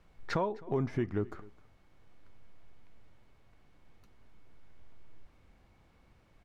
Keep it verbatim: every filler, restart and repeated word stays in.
Ciao und viel Glück.